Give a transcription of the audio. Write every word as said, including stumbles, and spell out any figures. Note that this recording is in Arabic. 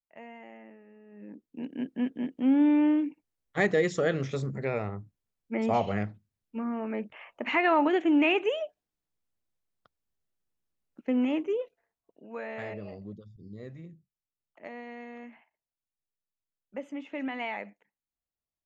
آه... م- م- م- م- عادي، اي سؤال مش لازم حاجة صعبة ماشي. يعني. ما هو ماشي. طب حاجة موجودة في النادي، في النادي و حاجة موجودة في النادي. آه... بس مش في الملاعب.